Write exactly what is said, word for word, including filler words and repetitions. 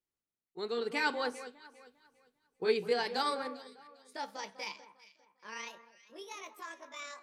Want to go to the Cowboys? Where you feel like going? Stuff like that. All right, we got to talk about